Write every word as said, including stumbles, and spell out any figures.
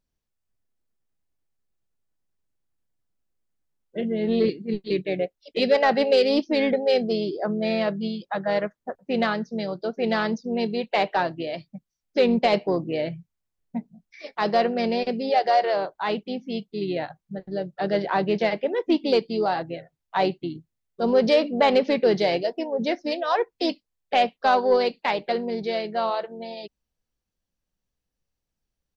Related है। Even अभी मेरी फील्ड में भी, मैं अभी अगर फिनांस में हूँ तो फिनांस में भी टेक आ गया है, फिनटेक हो गया है। अगर मैंने भी अगर आईटी सीख लिया, मतलब अगर आगे जाके मैं सीख लेती हूँ आगे आईटी, तो मुझे एक बेनिफिट हो जाएगा कि मुझे फिन और टेक टेक का वो एक टाइटल मिल जाएगा, और मैं